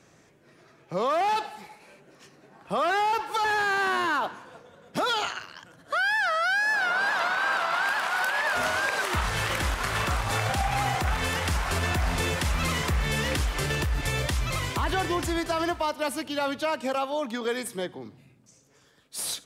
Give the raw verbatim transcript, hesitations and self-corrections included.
Hop! Hoppa! Հաջորդ ուրցի վիտամինը պատրաստ է կիրավիճակ հեռավոր գյուղերից մեկում։